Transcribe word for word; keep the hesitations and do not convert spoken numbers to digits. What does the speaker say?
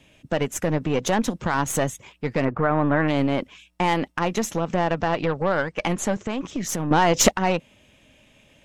but it's going to be a gentle process. You're going to grow and learn in it. And I just love that about your work. And so thank you so much. I